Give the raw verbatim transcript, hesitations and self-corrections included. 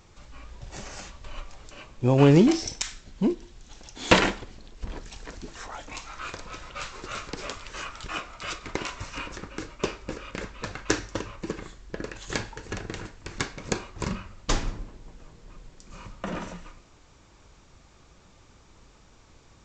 You want one of these? Hmm?